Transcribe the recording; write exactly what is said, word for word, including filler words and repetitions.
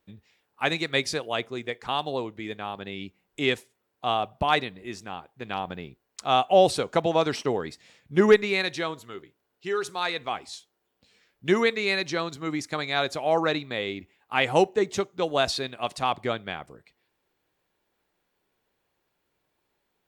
I think it makes it likely that Kamala would be the nominee if uh, Biden is not the nominee. Uh, also, a couple of other stories. New Indiana Jones movie. Here's my advice. New Indiana Jones movie's coming out. It's already made. I hope they took the lesson of Top Gun Maverick.